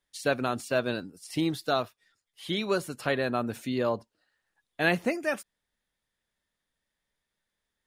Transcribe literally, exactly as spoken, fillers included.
seven on seven and the team stuff. He was the tight end on the field. And I think that's